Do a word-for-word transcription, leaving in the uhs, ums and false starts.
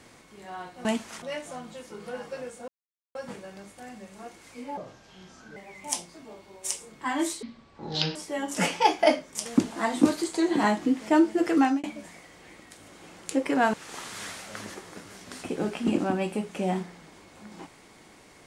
Wait. Alice, still. Alice musst du stillhalten. Come, look at mommy. Look at mommy. Keep looking at mommy, good girl.